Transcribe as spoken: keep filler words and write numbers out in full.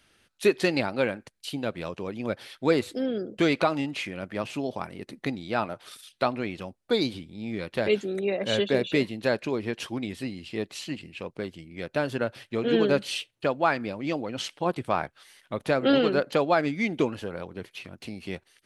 这这两个人听的比较多，因为我也是对钢琴曲呢比较舒缓，也跟你一样的，当做一种背景音乐，在背景音乐是是是、呃、背景在做一些处理自己一些事情的时候背景音乐。但是呢，有如果在、嗯、在外面，因为我用 Spotify， 呃，在如果在、嗯、在外面运动的时候呢，我就喜欢听一些